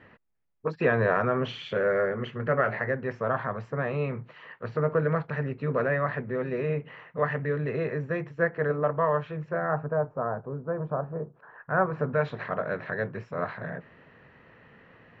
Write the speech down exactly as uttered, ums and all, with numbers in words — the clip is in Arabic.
بص يعني انا مش مش متابع الحاجات دي الصراحه، بس انا ايه، بس انا كل ما افتح اليوتيوب الاقي واحد بيقول لي ايه، واحد بيقول لي ايه ازاي تذاكر ال اربعة وعشرين ساعه في ثلاث ساعات، وازاي مش عارف ايه. انا ما بصدقش الحر- الحاجات دي الصراحه يعني.